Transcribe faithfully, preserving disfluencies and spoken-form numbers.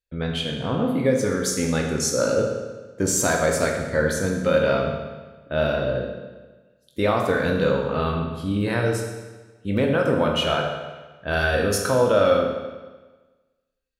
mention. I don't know if you guys have ever seen like this uh, this side by side comparison, but um, uh, the author Endo, um, he has he made another one shot. Uh, it was called uh,